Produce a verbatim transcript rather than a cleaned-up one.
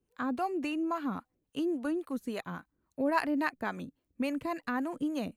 ᱟᱫᱚᱢ ᱫᱤᱱ ᱢᱟᱦᱟᱸ ᱤᱧ ᱵᱟᱹᱧ ᱠᱩᱥᱤᱭᱟᱜᱼᱟ ᱚᱲᱟᱜ ᱨᱮᱱᱟᱜ ᱠᱟᱹᱢᱤ, ᱢᱮᱱᱠᱷᱟᱱ ᱟᱱᱩ ᱤᱧᱮ